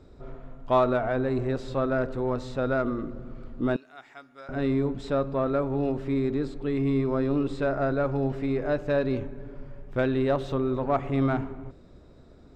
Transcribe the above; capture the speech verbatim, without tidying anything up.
قال عليه الصلاة والسلام: من أحب أن يبسط له في رزقه وينسأ له في أثره فليصل رحمه.